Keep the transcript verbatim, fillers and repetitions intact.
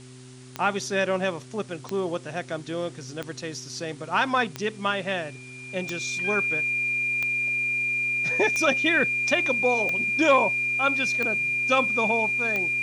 Obviously, I don't have a flipping clue of what the heck I'm doing because it never tastes the same, but I might dip my head and just slurp it. It's like, here, take a bowl. No, I'm just going to dump the whole thing.